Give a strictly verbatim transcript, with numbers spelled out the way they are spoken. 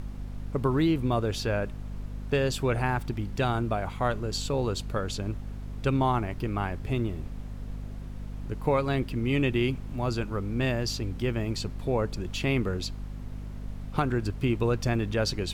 Her bereaved mother said, "This would have to be done by a heartless, soulless person, demonic in my opinion." The Cortland community wasn't remiss in giving support to the Chambers. Hundreds of people attended Jessica's